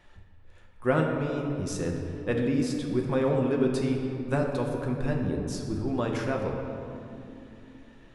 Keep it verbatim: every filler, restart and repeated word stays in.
Grant me, he said, at least with my own liberty, that of the companions with whom I travel.